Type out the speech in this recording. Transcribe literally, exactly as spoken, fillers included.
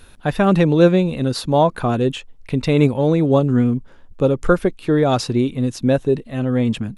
I found him living in a small cottage containing only one room, but a perfect curiosity in its method and arrangement.